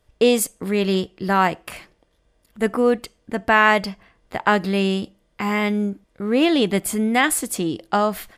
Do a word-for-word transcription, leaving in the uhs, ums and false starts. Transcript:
is really like. The good, the bad, the ugly, and really the tenacity of